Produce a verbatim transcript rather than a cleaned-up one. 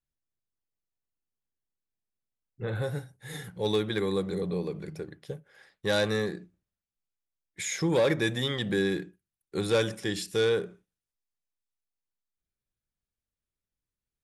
Olabilir, olabilir, o da olabilir tabii ki. Yani şu var, dediğin gibi özellikle işte